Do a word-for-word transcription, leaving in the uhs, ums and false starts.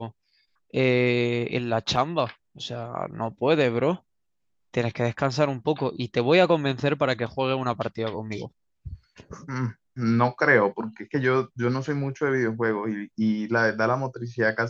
eh, en la chamba. O sea, no puedes, bro. Tienes que descansar un poco y te voy a convencer para que juegues una partida conmigo. Mm, No creo, porque es que yo, yo no soy mucho de videojuegos y, y la verdad la motricidad casi